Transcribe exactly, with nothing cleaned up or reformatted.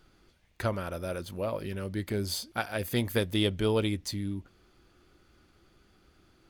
come out of that as well, you know, because I, I think that the ability to